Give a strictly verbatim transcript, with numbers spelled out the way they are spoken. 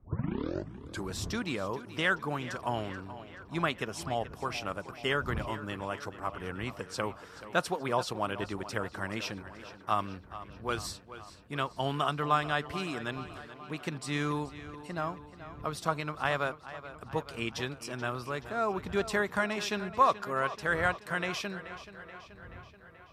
To a studio, they're going to own, you might get a small portion of it, but they're going to own the intellectual property underneath it. So that's what we also wanted to do with Terry Carnation, um, was, you know, own the underlying I P, and then we can do, you know, I was talking to, I have a, a book agent, and I was like, oh, we could do a Terry Carnation book, or a Terry Carnation